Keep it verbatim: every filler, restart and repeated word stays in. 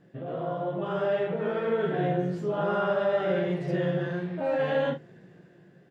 And all my burdens lighten.